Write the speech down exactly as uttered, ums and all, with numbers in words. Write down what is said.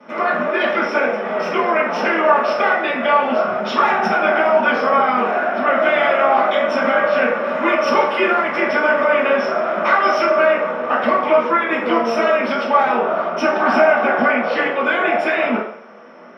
Magnificent, scoring two outstanding goals, straight to the goal disallowed through a V A R intervention. We took United to the cleaners. Alisson made a couple of really good saves as well to preserve the clean sheet. We're the only team